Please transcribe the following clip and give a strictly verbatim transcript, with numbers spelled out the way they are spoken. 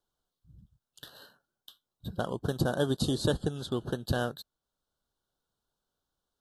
So that will print out every two seconds, we'll print out